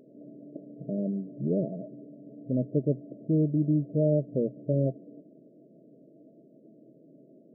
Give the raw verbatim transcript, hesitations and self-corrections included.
Um, yeah. Gonna pick up pure B B craft or fast